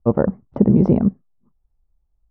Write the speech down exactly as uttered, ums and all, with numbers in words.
over to the museum.